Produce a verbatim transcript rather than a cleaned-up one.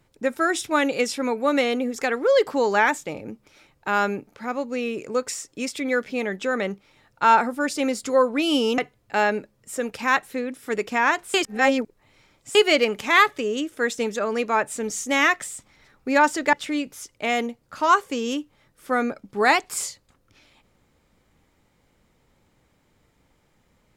The first one is from a woman who's got a really cool last name. Um, probably looks Eastern European or German. Uh, her first name is Doreen. Um, some cat food for the cats. David and Kathy, first names only, bought some snacks. We also got treats and coffee from Brett.